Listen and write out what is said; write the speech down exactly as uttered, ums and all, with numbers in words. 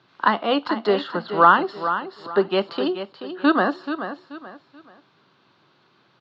I ate a dish with rice, spaghetti, hummus,